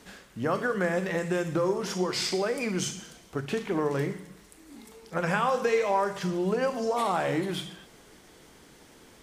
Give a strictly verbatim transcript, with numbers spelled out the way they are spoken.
younger men, and then those who are slaves particularly, and how they are to live lives